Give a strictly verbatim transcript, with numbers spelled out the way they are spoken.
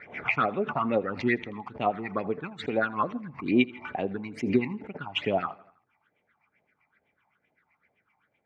කතාව තම රජයේ ප්‍රමුඛතාවයේ බවට ඔස්ට්‍රේලියානු අගමැති ඇල්බනීසිගෙන් ප්‍රකාශ කළා.